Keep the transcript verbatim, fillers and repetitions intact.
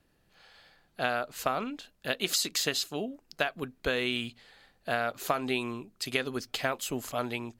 uh, fund. Uh, if successful, that would be uh, funding together with council funding